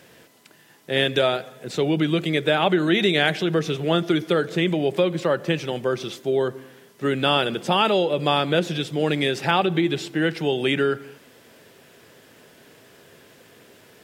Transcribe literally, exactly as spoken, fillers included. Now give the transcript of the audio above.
And, uh, and so we'll be looking at that. I'll be reading actually verses one through thirteen, but we'll focus our attention on verses four through nine. And the title of my message this morning is How to Be the Spiritual Leader